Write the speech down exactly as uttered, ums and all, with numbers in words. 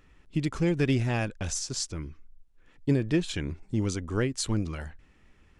He declared that he had a system. In addition, he was a great swindler.